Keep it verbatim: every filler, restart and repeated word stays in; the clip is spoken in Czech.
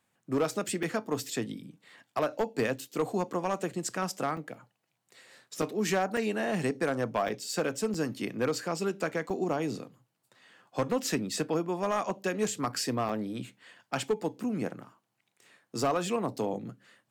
Důraz na příběh a prostředí, ale opět trochu haprovala technická stránka. Snad u žádné jiné hry Piranha Bytes se recenzenti nerozcházeli tak jako u Ryzen. Hodnocení se pohybovala od téměř maximálních až po podprůměrná. Záleželo na tom,